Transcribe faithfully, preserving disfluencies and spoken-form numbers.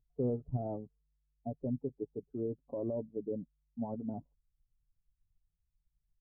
Tours have attempted to situate Kolob within modern Athens.